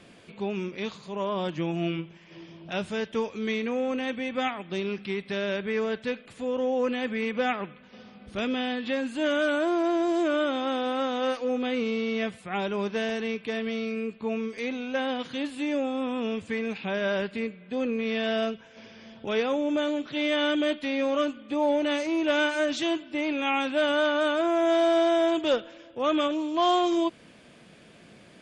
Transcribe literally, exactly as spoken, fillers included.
إخراجهم أفتؤمنون ببعض الكتاب وتكفرون ببعض فما جزاء من يفعل ذلك منكم إلا خزي في الحياة الدنيا ويوم القيامة يردون إلى أشد العذاب وما الله